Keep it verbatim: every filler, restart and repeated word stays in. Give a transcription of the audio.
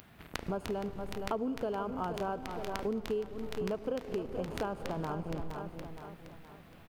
مثلاً ابوالکلام آزاد ان کے نفرت کے احساس کا نام ہے۔